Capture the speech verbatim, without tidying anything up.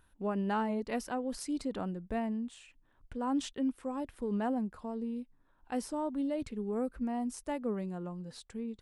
One night, as I was seated on the bench, plunged in frightful melancholy, I saw a belated workman staggering along the street.